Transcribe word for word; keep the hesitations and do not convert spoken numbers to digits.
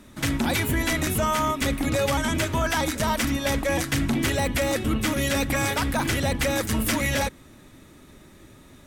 Are you feeling the song? Make you the one and they go like that. He like a, he like a, do do, he like a, he like a, fufu, he like.